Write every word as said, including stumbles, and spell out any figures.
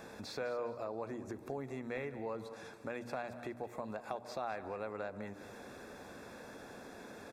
And so uh, what he, the point he made was many times people from the outside, whatever that means,